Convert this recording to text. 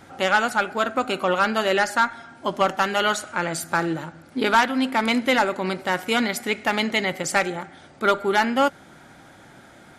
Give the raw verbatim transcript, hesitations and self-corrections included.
pegados al cuerpo que colgando del asa o portándolos a la espalda. Llevar únicamente la documentación estrictamente necesaria, procurando